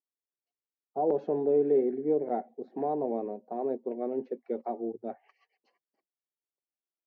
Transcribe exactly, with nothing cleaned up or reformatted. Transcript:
Ал ошондой эле Эльвира Усманованы тааный турганын четке кагууда.